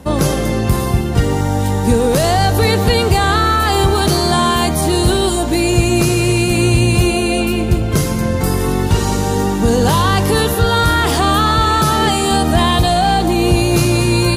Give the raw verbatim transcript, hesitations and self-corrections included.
You're everything I would like to be. Well, I could fly higher than an eagle.